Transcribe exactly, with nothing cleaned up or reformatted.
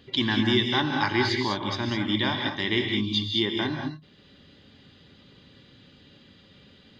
Eraikin handietan harrizkoak izan ohi dira eta eraikin txikietan